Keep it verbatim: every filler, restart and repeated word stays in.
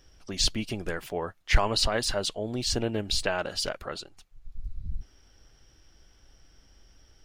Strictly speaking, therefore, Chaumachies has only synonym status at present.